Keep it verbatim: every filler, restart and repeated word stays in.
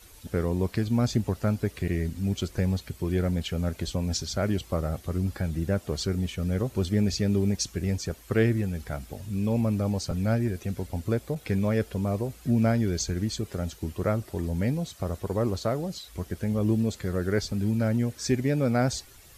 Pero lo que es más importante que muchos temas que pudiera mencionar que son necesarios para, para un candidato a ser misionero, pues viene siendo una experiencia previa en el campo. No mandamos a nadie de tiempo completo que no haya tomado un año de servicio transcultural por lo menos para probar las aguas, porque tengo alumnos que regresan de un año sirviendo en A S